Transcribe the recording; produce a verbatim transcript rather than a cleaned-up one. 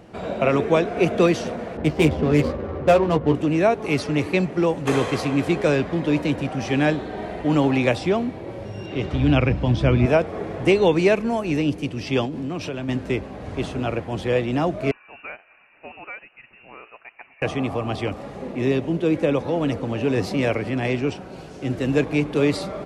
Para lo cual esto es, es eso, es dar una oportunidad, es un ejemplo de lo que significa desde el punto de vista institucional una obligación este, y una responsabilidad de gobierno y de institución. No solamente es una responsabilidad del INAU, que es información. Y desde el punto de vista de los jóvenes, como yo les decía recién a ellos, entender que esto es